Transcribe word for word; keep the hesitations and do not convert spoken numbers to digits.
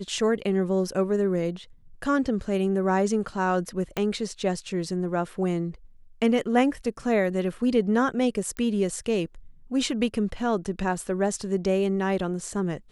at short intervals over the ridge, contemplating the rising clouds with anxious gestures in the rough wind, and at length declared that if we did not make a speedy escape, we should be compelled to pass the rest of the day and night on the summit,